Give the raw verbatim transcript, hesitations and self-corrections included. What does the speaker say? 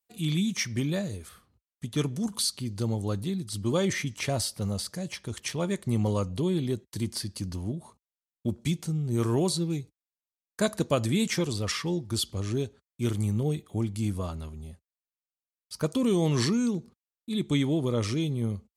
Ильич Беляев, петербургский домовладелец, бывающий часто на скачках, человек немолодой, лет тридцати двух, упитанный, розовый, как-то под вечер зашел к госпоже Ирниной Ольге Ивановне, с которой он жил, или, по его выражению,